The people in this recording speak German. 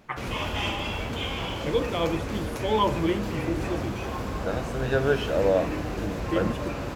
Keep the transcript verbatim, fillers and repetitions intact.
Ja gut, da habe ich dich voll auf dem linken Fuß erwischt. Da hast du mich erwischt, aber...